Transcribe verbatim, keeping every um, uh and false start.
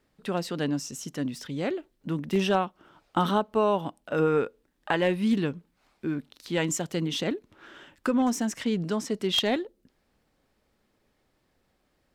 Structuration d'un site industriel. Donc déjà, un rapport euh, à la ville euh, qui a une certaine échelle. Comment on s'inscrit dans cette échelle ?